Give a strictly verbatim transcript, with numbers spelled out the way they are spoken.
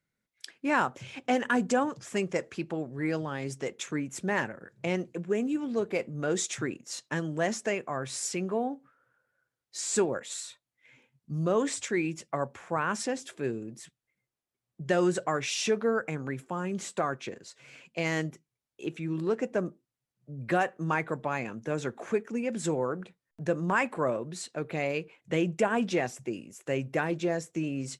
Yeah. And I don't think that people realize that treats matter. And when you look at most treats, unless they are single source, most treats are processed foods. Those are sugar and refined starches. And if you look at the gut microbiome, those are quickly absorbed. The microbes, okay, they digest these. They digest these